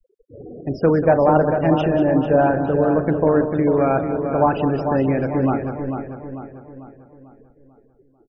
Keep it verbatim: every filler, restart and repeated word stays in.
And so we've got a lot of attention, and uh, so we're looking forward to, uh, to watching this thing in a few months.